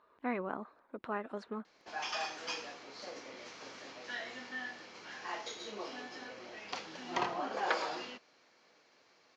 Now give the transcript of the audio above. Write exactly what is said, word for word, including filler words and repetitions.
Very well, replied Ozma.